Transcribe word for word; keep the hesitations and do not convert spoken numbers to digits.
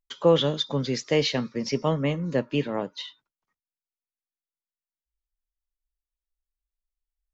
coses consisteixen principalment de pi roig.